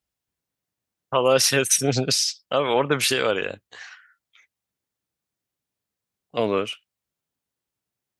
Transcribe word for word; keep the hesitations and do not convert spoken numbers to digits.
Talaş etsinler. Abi orada bir şey var ya. Olur.